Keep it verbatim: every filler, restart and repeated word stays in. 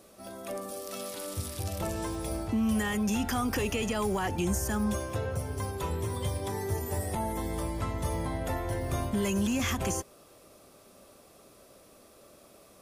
難以抗拒嘅誘惑軟心，令呢一刻嘅